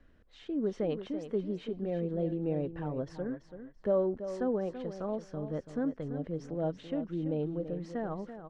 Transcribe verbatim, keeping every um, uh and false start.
She was anxious that he should marry Lady Mary Palliser, though so anxious also that something of his love should remain with herself.